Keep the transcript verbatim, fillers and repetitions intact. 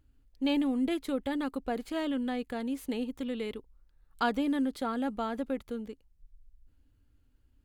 నేను ఉండే చోట నాకు పరిచయాలున్నాయి కానీ స్నేహితులు లేరు, అదే నన్ను చాలా బాధపెడుతుంది.